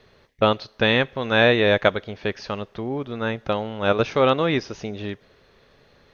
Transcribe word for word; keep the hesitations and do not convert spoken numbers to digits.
tanto tempo, né? E aí acaba que infecciona tudo, né? Então ela chorando isso, assim, de